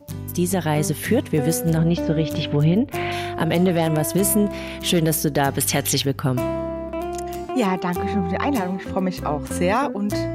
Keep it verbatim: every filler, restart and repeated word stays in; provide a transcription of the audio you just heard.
diese Reise führt. Wir wissen noch nicht so richtig, wohin. Am Ende werden wir es wissen. Schön, dass du da bist. Herzlich willkommen. Ja, danke schön für die Einladung. Ich freue mich auch sehr und